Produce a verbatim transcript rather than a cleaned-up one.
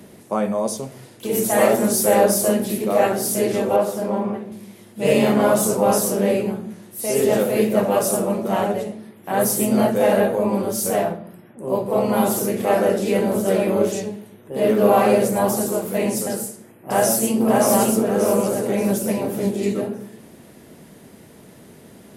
Pai nosso, que estais no céu, santificado seja o vosso nome. Venha a nós o vosso reino. Seja feita a vossa vontade, assim na terra como no céu. O pão nosso de cada dia nos dai hoje. Perdoai as nossas ofensas, assim como nós perdoamos a quem nos tem ofendido.